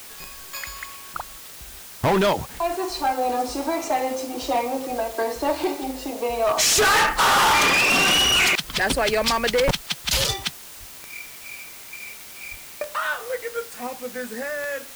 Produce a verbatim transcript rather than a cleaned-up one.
Oh no! Guys, it's Charlie and I'm super excited to be sharing with you my first ever YouTube video. Shut up! That's why your mama did? Ah, look at the top of his head!